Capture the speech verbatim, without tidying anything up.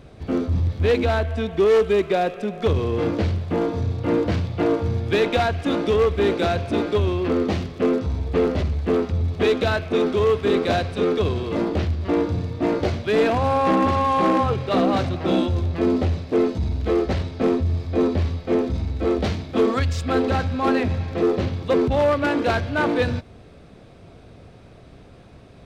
They got to go, they got to go. They got to go, they got to go. They got to go, they got to go. They all got to go. The rich man got money, the poor man got nothing.